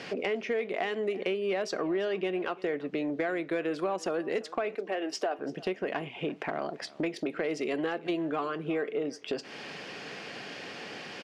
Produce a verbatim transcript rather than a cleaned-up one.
The N-Trig and the A E S are really getting up there to being very good as well, so it's quite competitive stuff, and particularly I hate parallax. It makes me crazy, and that being gone here is just